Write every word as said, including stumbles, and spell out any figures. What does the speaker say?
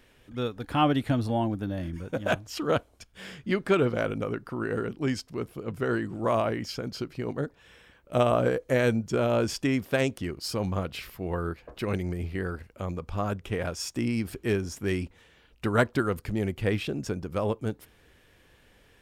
The the comedy comes along with the name. But you know. That's right. You could have had another career, at least with a very wry sense of humor. Uh, and uh, Steve, thank you so much for joining me here on the podcast. Steve is the Director of Communications and Development